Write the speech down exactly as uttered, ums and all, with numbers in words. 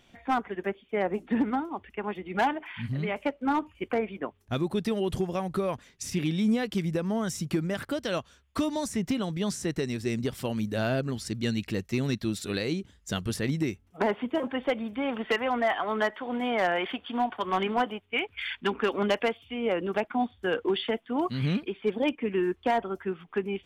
simple de pâtisser avec deux mains, en tout cas moi j'ai du mal, mmh. mais à quatre mains c'est pas évident. À vos côtés on retrouvera encore Cyril Lignac évidemment, ainsi que Mercotte. Alors comment c'était l'ambiance cette année? Vous allez me dire formidable, on s'est bien éclaté, on était au soleil, c'est un peu ça l'idée. Bah, c'était un peu ça l'idée, vous savez on a, on a tourné euh, effectivement pendant les mois d'été, donc euh, on a passé euh, nos vacances euh, au château, mmh. et c'est vrai que le cadre que vous connaissez